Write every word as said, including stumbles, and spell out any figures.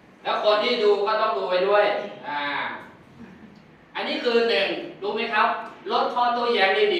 แล้วคนที่ดูก็ต้องดูไปด้วยอ่าอันนี้คือหนึ่งรู้ไหมครับรถทอตัวอย่างได้ดี